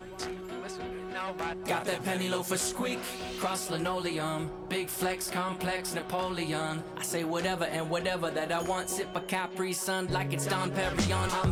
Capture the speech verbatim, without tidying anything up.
Got that penny loafer squeak, cross linoleum, big flex, complex, Napoleon. I say whatever and whatever that I want, sip a Capri Sun like it's Dom Perignon. I'm